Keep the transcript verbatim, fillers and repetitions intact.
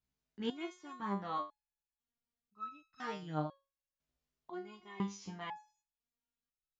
皆様のご理解をお願いします。